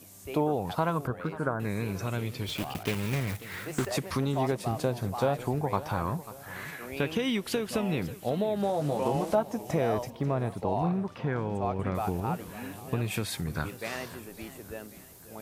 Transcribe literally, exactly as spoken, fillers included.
또 사랑을 베풀 줄 아는 사람이 될 수 있기 때문에 그 집 분위기가 진짜 진짜 좋은 것 같아요. 자, 케이 육사육삼 님 어머어머어머 너무 따뜻해, 듣기만 해도 너무 행복해요 라고 보내주셨습니다.